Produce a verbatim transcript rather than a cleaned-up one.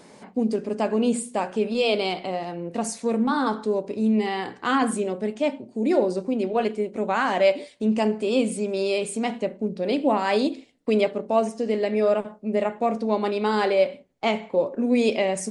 appunto il protagonista che viene ehm, trasformato in asino perché è curioso, quindi vuole te- provare incantesimi e si mette appunto nei guai. Quindi a proposito del mio ra- del rapporto uomo-animale, ecco, lui eh,